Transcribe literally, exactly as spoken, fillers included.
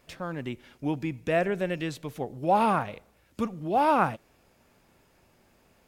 eternity will be better than it is before. Why? But why?